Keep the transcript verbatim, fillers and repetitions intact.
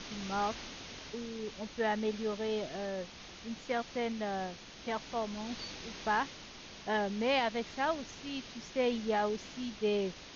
qui marche, où on peut améliorer euh, une certaine euh, performance ou pas. Euh, mais avec ça aussi, tu sais, il y a aussi des